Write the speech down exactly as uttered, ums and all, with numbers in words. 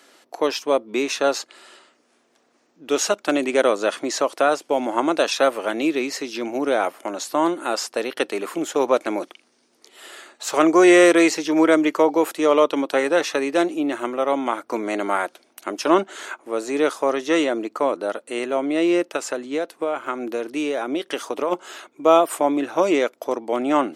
کشت و بیش از دویست تن دیگر را زخمی ساخته است. با محمد اشرف غنی رئیس جمهور افغانستان از طریق تلفن صحبت نمود. سخنگوی رئیس جمهور امریکا گفت ایالات متحده شدیداً این حمله را محکوم می‌نماید. همچنان وزیر خارجه امریکا در اعلامیه تسلیت و همدردی عمیق خود را به فامیل‌های قربانیان